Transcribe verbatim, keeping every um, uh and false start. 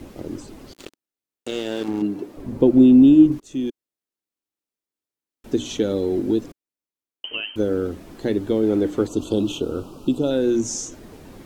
And but we need to the show with their kind of going on their first adventure, because